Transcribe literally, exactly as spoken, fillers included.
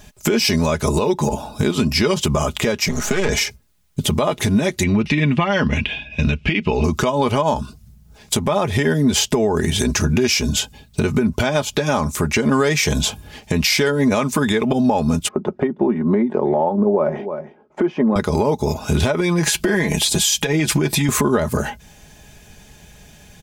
Fishing like a local isn't just about catching fish. It's about connecting with the environment and the people who call it home. It's about hearing the stories and traditions that have been passed down for generations and sharing unforgettable moments with the people you meet along the way. Fishing like a local is having an experience that stays with you forever.